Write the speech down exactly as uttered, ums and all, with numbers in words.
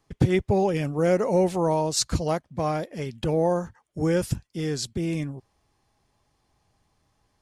People in red overalls collect by a door with is being